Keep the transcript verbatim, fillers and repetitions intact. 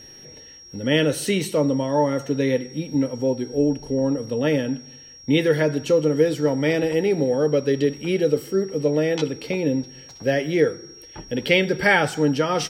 And the manna ceased on the morrow after they had eaten of all the old corn of the land. Neither had the children of Israel manna any more, but they did eat of the fruit of the land of the Canaan that year. And it came to pass, when Joshua